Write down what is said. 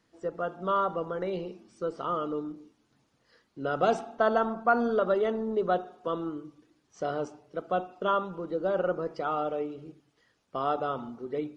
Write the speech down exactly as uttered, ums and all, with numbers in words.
पद्माभमणे स्वसानुं नभस्थलं पल्लवयन्निवत्वं सहस्रपत्राम्बुजगर्भचारैः पादाम्बुजैः